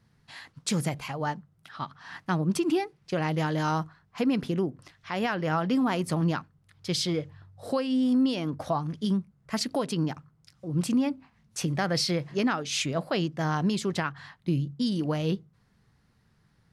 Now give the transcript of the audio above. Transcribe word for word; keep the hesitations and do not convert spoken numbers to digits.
就在台湾。好，那我们今天就来聊聊黑面琵鹭，还要聊另外一种鸟，这是灰面狂鹰，它是过境鸟。我们今天请到的是野鸟学会的秘书长吕义维。